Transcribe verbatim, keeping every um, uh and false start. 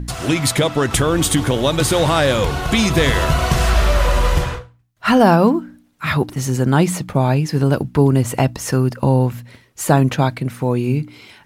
Leagues Cup returns to Columbus, Ohio. Be there. Hello. I hope this is a nice surprise with a little bonus episode of Soundtracking for you.